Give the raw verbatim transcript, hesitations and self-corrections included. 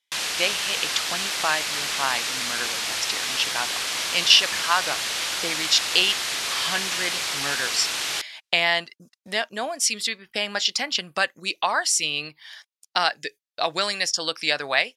They hit a twenty-five year high in the murder rate last year in Chicago. In Chicago, they reached eight hundred murders. And no, no one seems to be paying much attention, but we are seeing uh, the, a willingness to look the other way.